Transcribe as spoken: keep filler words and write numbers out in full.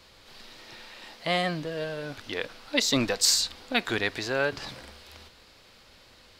And uh, yeah, I think that's a good episode.